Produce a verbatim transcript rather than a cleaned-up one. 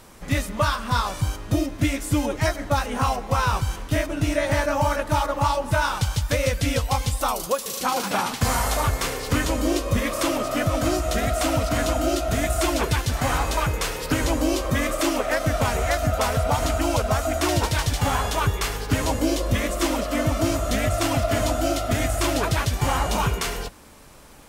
This my house, Woo Pig Sue, everybody hog wild. Can't believe they had the heart to call them hogs out. Fayetteville, Arkansas, what you talking about? Screaming Woo Pig Sue, screaming Woo Pig Sue, screaming Woo Pig Sue. Screaming Woo Pig Sue, everybody, everybody's why we do it like we do it. Screaming Woo Pig Sue, screaming Woo Pig Sue, screaming Woo Pig Sue.